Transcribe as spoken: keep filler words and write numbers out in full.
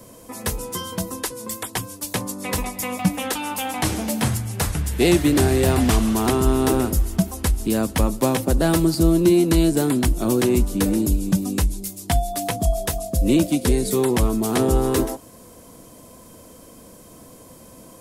Baby na ya mama, ya baba fada musu ni ne zan aure ki. Ni kike so wa ma